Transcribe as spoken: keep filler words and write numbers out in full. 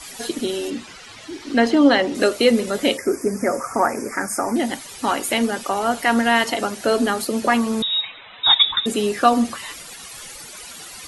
Chị thì nói chung là đầu tiên mình có thể thử tìm hiểu hỏi hàng xóm chẳng hạn, hỏi xem là có camera chạy bằng cơm nào xung quanh gì không.